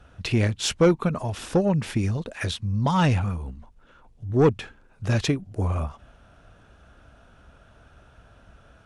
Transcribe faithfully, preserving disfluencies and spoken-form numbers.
He had spoken of Thornfield as my home. Would that it were!